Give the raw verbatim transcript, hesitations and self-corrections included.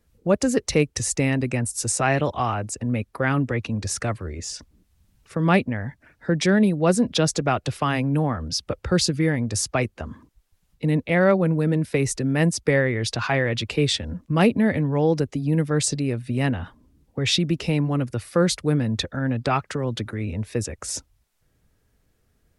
What does it take to stand against societal odds and make groundbreaking discoveries? For Meitner, her journey wasn't just about defying norms, but persevering despite them. In an era when women faced immense barriers to higher education, Meitner enrolled at the University of Vienna, where she became one of the first women to earn a doctoral degree in physics.